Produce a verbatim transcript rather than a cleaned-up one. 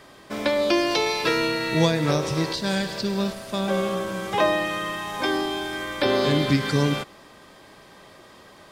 Why not hitchhike to a farm and be content?